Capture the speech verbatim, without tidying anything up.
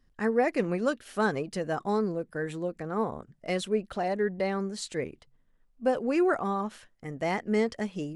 I reckon we looked funny to the onlookers looking on as we clattered down the street. But we were off, and that meant a heap.